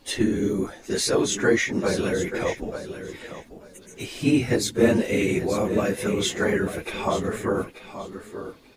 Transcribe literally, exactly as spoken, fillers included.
to this illustration by Larry Koppel. He has been a wildlife illustrator, photographer,